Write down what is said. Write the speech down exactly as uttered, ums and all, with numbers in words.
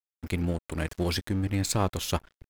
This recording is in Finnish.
muuttuneet vuosikymmenien saatossa